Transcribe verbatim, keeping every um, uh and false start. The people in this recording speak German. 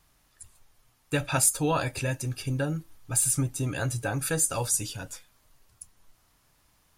Der Pastor erklärt den Kindern, was es mit dem Erntedankfest auf sich hat.